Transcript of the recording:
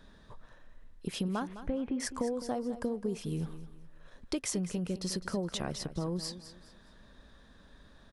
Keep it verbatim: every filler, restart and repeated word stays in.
If you must pay these calls, I will go with you. Dixon can get us a coach, I suppose.